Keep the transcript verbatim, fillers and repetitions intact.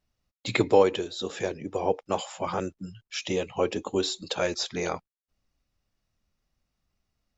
Die Gebäude, sofern überhaupt noch vorhanden, stehen heute größtenteils leer.